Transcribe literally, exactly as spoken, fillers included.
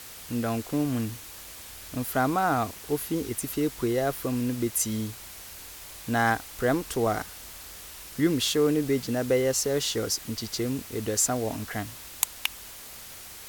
Ndonkron mframa a ofi etifie pue afam no beti na premto a wim show no begina beye Celsius nchichem edwasa wo nkran.